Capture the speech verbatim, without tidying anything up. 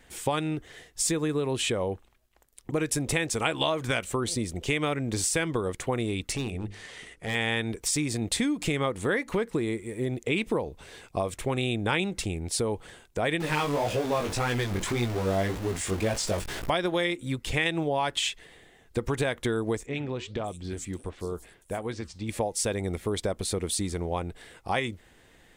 fun, silly little show. But it's intense, and I loved that first season. It came out in December of twenty eighteen, and season two came out very quickly in April of twenty nineteen. So I didn't have a whole lot of time in between where I would forget stuff. By the way, you can watch The Protector with English dubs if you prefer. That was its default setting in the first episode of season one. I